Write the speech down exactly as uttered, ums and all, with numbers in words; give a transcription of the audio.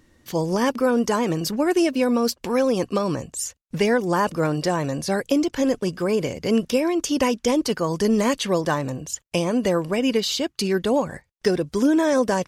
Full lab-grown diamonds worthy of your most brilliant moments. Their lab-grown diamonds are independently graded and guaranteed identical to natural diamonds, and they're ready to ship to your door. Go to Blue Nile dot